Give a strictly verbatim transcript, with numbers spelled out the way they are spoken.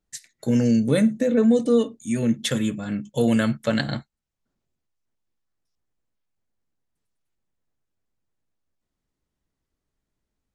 con un buen terremoto y un choripán o una empanada.